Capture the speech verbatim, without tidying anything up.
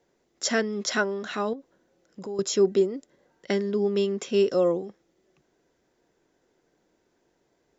Chan Chang How Goh Qiu Bin and Lu Ming Teh Earl